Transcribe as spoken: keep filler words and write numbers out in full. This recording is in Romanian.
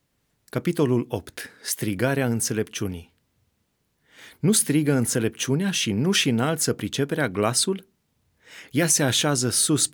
Capitolul opt. Strigarea înțelepciunii. Nu strigă înțelepciunea și nu-și înalță priceperea glasul? Ea se așează sus